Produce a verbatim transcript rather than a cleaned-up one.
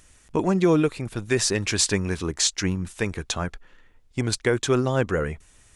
But when you're looking for this interesting little extreme thinker type, you must go to a library.